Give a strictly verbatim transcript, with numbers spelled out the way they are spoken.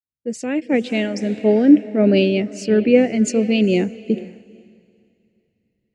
The Sci-Fi channels in Poland, Romania, Serbia and Slovenia became